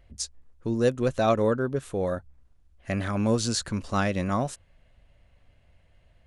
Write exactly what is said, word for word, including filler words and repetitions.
who lived without order before, and how Moses complied in all